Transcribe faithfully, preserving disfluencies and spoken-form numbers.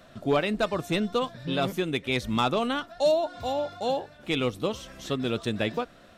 cuarenta por ciento la opción de que es Madonna o, o, o que los dos son del ochenta y cuatro.